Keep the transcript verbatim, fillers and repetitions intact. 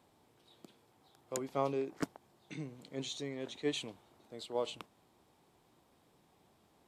Hope you found it interesting and educational. Thanks for watching.